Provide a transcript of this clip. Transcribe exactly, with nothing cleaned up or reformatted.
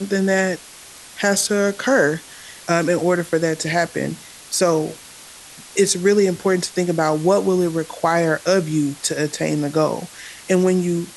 something that has to occur um, in order for that to happen. So it's really important to think about what will it require of you to attain the goal. And when you